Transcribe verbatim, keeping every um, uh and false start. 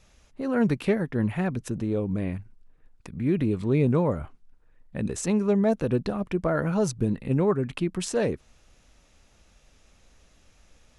He learned the character and habits of the old man, the beauty of Leonora, and the singular method adopted by her husband in order to keep her safe.